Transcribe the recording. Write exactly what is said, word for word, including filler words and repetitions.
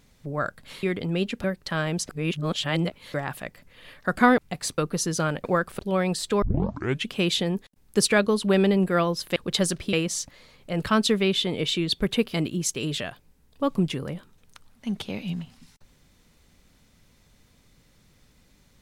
work. Appeared in major New York Times regional China graphic. Her current ex focuses on work exploring story, education, the struggles women and girls face, which has a place, and conservation issues, particularly in East Asia. Welcome, Julia. Thank you, Amy.